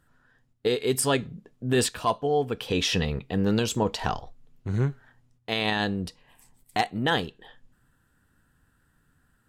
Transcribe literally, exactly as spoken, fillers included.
it, it's like this couple vacationing, and then there's motel. Mm-hmm. And at night,